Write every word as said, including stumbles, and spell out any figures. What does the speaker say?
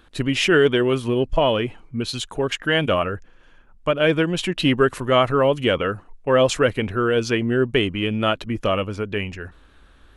To be sure, there was little Polly, Missus Cork's granddaughter, but either Mister Tebrick forgot her altogether, or else reckoned her as a mere baby and not to be thought of as a danger.